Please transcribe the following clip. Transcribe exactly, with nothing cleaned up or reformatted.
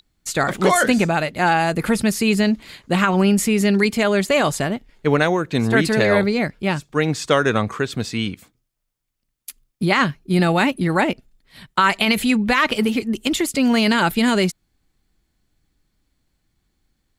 start. Let's think about it. Uh, the Christmas season, the Halloween season, retailers, they all set it. Yeah, when I worked in Starts retail, every year. Yeah. Spring started on Christmas Eve. Yeah, you know what? You're right. Uh, and if you back, interestingly enough, you know how they